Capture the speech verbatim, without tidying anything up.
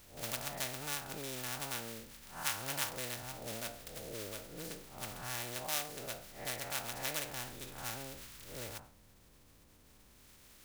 มีน้ำมันอ่าระดับเลยนะครับผมแบบโอ้โหแบบอ่าอายแล้วก็แบบแอบใช้บริการอีกครั้งเลยครับ